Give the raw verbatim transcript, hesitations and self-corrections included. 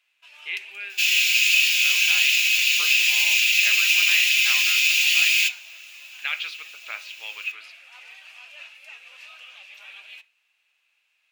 It was so nice. First of all, everyone I encountered was nice. Not just with the festival, which was